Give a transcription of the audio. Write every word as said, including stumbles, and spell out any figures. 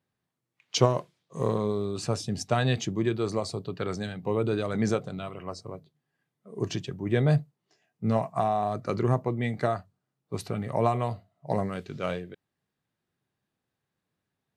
Čo e, sa s ním stane, či bude dosť hlasov, to teraz neviem povedať, ale my za ten návrh hlasovať určite budeme. No a tá druhá podmienka zo strany Olano, Olano je teda aj